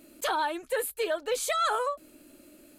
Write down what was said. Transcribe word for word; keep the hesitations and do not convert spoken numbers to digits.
Time to steal the show!